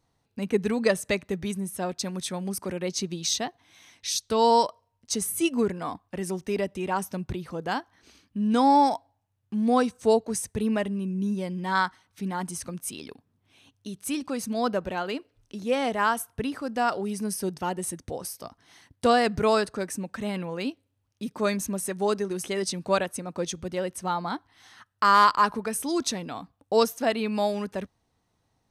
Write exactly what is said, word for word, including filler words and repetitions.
neke druge aspekte biznisa o čemu ću vam uskoro reći više, što će sigurno rezultirati rastom prihoda, no moj fokus primarni nije na financijskom cilju. I cilj koji smo odabrali je rast prihoda u iznosu od dvadeset posto. To je broj od kojeg smo krenuli i kojim smo se vodili u sljedećim koracima koje ću podijeliti s vama. A ako ga slučajno ostvarimo unutar